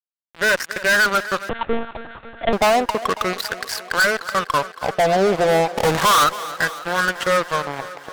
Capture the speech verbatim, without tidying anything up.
This, together with the combined to produce a display control of an overall on hot and one observer.